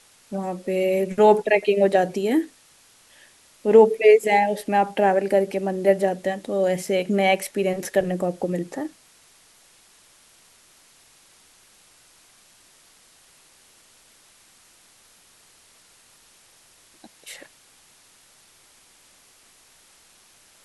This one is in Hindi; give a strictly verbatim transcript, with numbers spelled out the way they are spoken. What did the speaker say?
वहाँ पे रोप ट्रैकिंग हो जाती है। रोप वेज है, उसमें आप ट्रैवल करके मंदिर जाते हैं, तो ऐसे एक नया एक्सपीरियंस करने को आपको मिलता है। अच्छा।